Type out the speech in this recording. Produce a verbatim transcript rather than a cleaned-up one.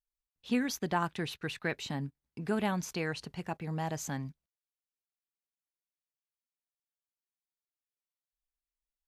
Here's the doctor's prescription. Go downstairs to pick up your medicine.